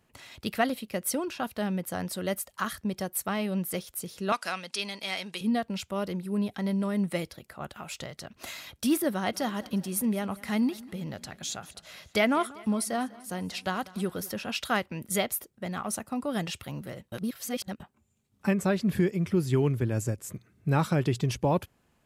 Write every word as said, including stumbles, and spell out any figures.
Die Qualifikation schafft er mit seinen zuletzt acht Komma zweiundsechzig Meter locker, mit denen er im Behindertensport im Juni einen neuen Weltrekord aufstellte. Diese Weite hat in diesem Jahr noch kein Nichtbehinderter geschafft. Dennoch muss er seinen Start juristisch erstreiten, selbst wenn er außer Konkurrenz springen will. Ein Zeichen für Inklusion will er setzen. Nachhaltig den Sport